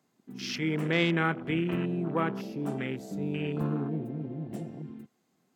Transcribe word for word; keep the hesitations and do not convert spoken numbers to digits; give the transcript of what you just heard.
She may not be what she may seem.